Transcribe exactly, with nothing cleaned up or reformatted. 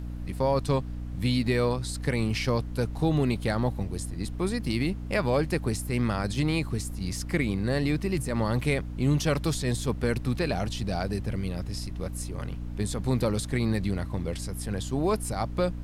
di foto, video, screenshot, comunichiamo con questi dispositivi e a volte queste immagini, questi screen li utilizziamo anche in un certo senso per tutelarci da determinate situazioni. Penso appunto allo screen di una conversazione su WhatsApp